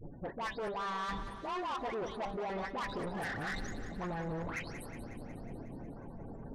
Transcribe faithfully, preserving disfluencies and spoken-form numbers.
จากเวลาแล้วรอไปอีกหกเดือนนับจากสิงหาประมาณนี้